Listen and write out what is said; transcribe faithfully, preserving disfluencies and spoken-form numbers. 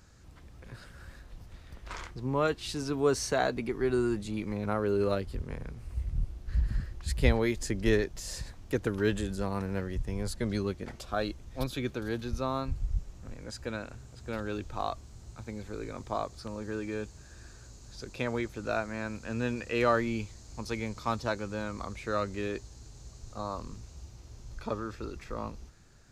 As much as it was sad to get rid of the Jeep, man, I really like it, man. Just can't wait to get get the rigids on and everything. It's gonna be looking tight. Once we get the rigids on, I mean, it's gonna it's gonna really pop. I think it's really gonna pop. It's gonna look really good. So can't wait for that, man. And then A R E, once I get in contact with them, I'm sure I'll get um, cover for the trunk.